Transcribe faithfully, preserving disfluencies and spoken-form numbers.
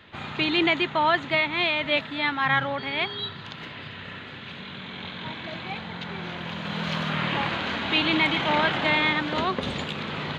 पीली नदी पहुंच गए हैं। ये देखिए हमारा रोड है, पीली नदी पहुंच गए हैं हम लोग।